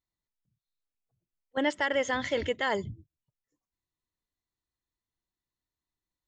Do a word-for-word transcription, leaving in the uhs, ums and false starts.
Buenas tardes, Ángel, ¿qué tal?